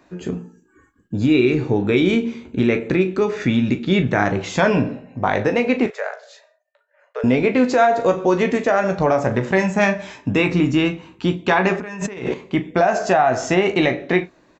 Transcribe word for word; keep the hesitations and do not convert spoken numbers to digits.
बच्चों ये हो गई इलेक्ट्रिक फील्ड की direction by the negative charge. तो नेगेटिव चार्ज और पॉजिटिव चार्ज में थोड़ा सा डिफरेंस है। देख लीजिए कि क्या डिफरेंस है कि प्लस चार्ज से इलेक्ट्रिक